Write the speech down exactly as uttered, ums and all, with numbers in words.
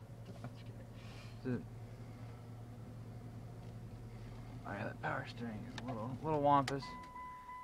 Is it? Oh yeah, that power steering is a little, little wampus.